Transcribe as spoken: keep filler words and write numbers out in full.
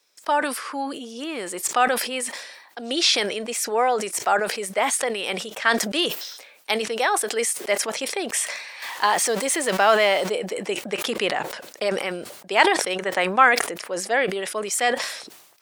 part of who he is. It's part of his mission in this world. It's part of his destiny, and he can't be anything else. At least that's what he thinks. Uh, so this is about the, the, the, the keep it up. And, and the other thing that I marked, it was very beautiful, you said,